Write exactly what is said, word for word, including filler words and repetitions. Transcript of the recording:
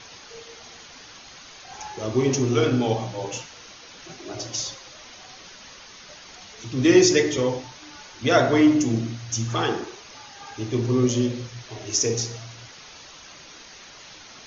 We are going to learn more about mathematics. In today's lecture, we are going to define the topology of a set.